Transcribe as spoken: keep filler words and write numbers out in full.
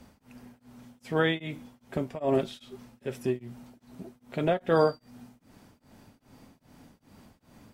three components. If the connector